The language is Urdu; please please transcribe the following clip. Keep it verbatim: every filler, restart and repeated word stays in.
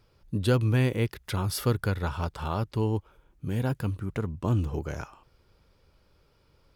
جب میں ایک ٹرانسفر کر رہا تھا تو میرا کمپیوٹر بند ہو گیا۔